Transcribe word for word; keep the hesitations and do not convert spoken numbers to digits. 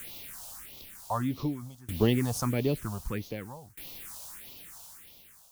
Are you cool with me just bringing in somebody else to replace that role?